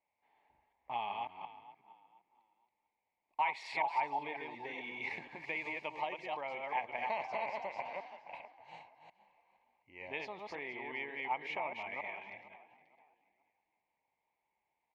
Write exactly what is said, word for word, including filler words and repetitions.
Uh, I saw, I literally, they, the, the pipes broke at that. Yeah. This one's pretty weird. I'm showing my hand.